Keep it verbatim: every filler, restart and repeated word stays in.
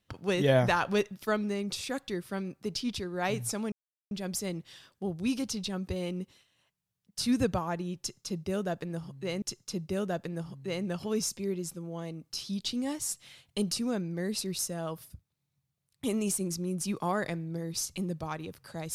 with yeah. that with from the instructor, from the teacher, right? Mm. Someone jumps in. Well, we get to jump in to the body to, to build up in the and to, to build up in the and the Holy Spirit is the one teaching us, and to immerse yourself in these things means you are immersed in the body of Christ.